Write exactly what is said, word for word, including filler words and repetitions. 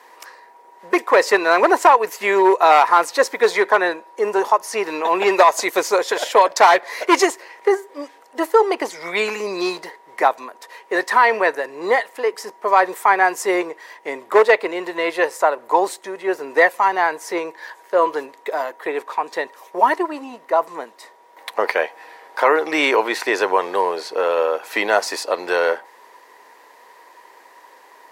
Big question, and I'm going to start with you, uh, Hans, just because you're kind of in the hot seat and only in the hot seat for such a short time. It's just, do filmmakers really need government? In a time where the Netflix is providing financing, in Gojek in Indonesia has started Gold Studios and they're financing films and uh, creative content, why do we need government? Okay. Currently, obviously, as everyone knows, uh, FINAS is under